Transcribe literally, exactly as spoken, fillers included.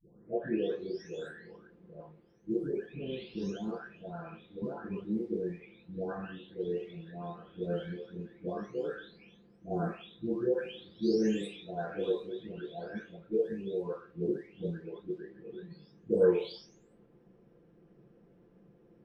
Popular is that um, with the parents, we're not, um, we're not removing non-utility and non-readmission one course. Um, we're just giving uh, the location of the evidence a bit more weight than we will do. So,